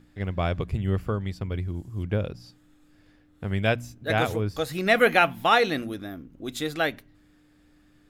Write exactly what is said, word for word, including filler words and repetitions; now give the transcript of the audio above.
going to buy, but can you refer me somebody who, who does? I mean, that's yeah, that cause, was because he never got violent with them, which is like